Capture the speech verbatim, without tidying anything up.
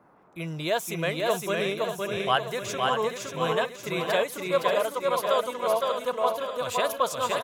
India cement company company अध्यक्ष म्हणून महिन्याक त्रेचाळीस रुपया पगाराचो प्रस्ताव दिलो. तें पत्र तशेंच बसना.